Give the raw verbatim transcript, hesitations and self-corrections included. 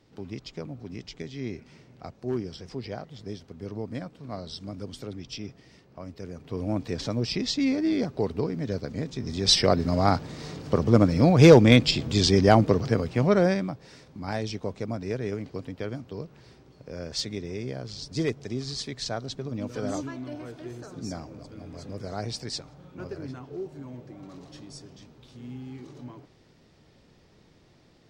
Política é uma política de apoio aos refugiados desde o primeiro momento. Nós mandamos transmitir ao interventor ontem essa notícia e ele acordou imediatamente. Ele disse, olha, não há problema nenhum. Realmente, diz ele, há um problema aqui em Roraima, mas de qualquer maneira, eu, enquanto interventor, Uh, seguirei as diretrizes fixadas pela União Federal. Não, não vai ter restrição. Não, não, não, não haverá restrição. Para terminar, houve ontem uma notícia de que uma